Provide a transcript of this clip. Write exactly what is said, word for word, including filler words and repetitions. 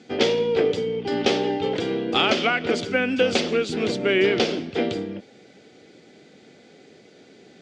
I'd like to spend this Christmas, baby,